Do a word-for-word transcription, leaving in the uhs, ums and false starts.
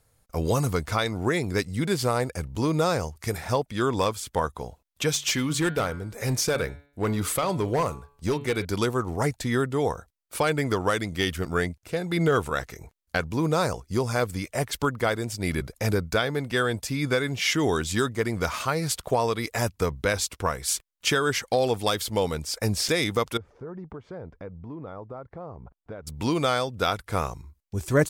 A one-of-a-kind ring that you design at Blue Nile can help your love sparkle. Just choose your diamond and setting. When you've found the one, you'll get it delivered right to your door. Finding the right engagement ring can be nerve-wracking. At Blue Nile, you'll have the expert guidance needed and a diamond guarantee that ensures you're getting the highest quality at the best price. Cherish all of life's moments and save up to thirty percent at Blue Nile dot com. That's Blue Nile dot com. With threats